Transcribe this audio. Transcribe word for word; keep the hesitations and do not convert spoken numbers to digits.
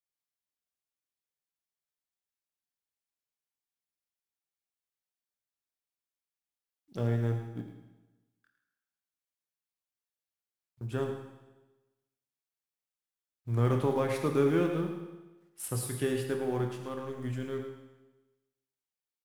Aynen. Hocam Naruto başta dövüyordu. Sasuke işte bu Orochimaru'nun gücünü